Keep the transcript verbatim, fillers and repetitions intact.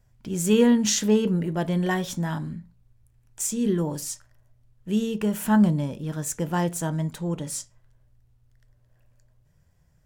Die Seelen schweben über den Leichnam, ziellos, wie Gefangene ihres gewaltsamen Todes.